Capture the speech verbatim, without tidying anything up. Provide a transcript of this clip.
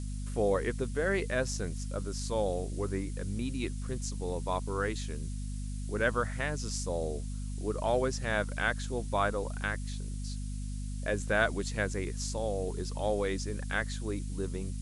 For if the very essence of the soul were the immediate principle of operation, whatever has a soul would always have actual vital actions, as that which has a soul is always an actually living